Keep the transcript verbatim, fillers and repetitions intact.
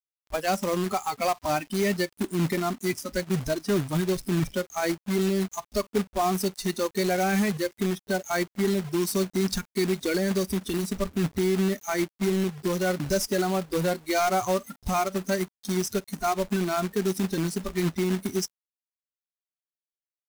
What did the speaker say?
पचास रनों का आंकड़ा पार किया है, जबकि उनके नाम एक शतक भी दर्ज है। वहीं दोस्तों मिस्टर आईपीएल ने अब तक कुल पाँच सौ छह चौके लगाए हैं, जबकि मिस्टर आईपीएल ने दो सौ तीन छक्के भी जड़े हैं। दोस्तों चेन्नई सुपर किंग्स टीम ने आईपीएल में दो हज़ार दस के अलावा दो हज़ार ग्यारह और अठारह तथा इक्कीस का खिताब अपने नाम के। दोस्तों चेन्नई सुपर किंग्स टीम की इस